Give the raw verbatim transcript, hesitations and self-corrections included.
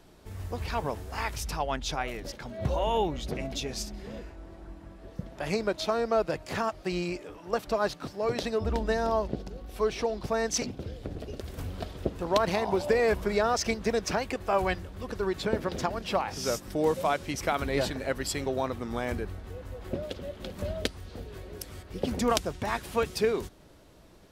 Look how relaxed Tawanchai is, composed and just... The hematoma, the cut, the left eye's closing a little now for Sean Clancy. The right hand oh. was there for the asking, didn't take it though, and look at the return from Tawanchai. This is a four or five piece combination, yeah. every single one of them landed. He can do it off the back foot too.